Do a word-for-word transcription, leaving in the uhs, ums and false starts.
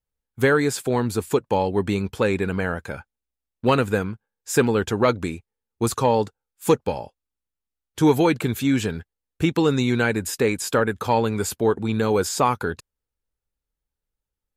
Various forms of football were being played in America. One of them, similar to rugby, was called football. To avoid confusion, people in the United States started calling the sport we know as soccer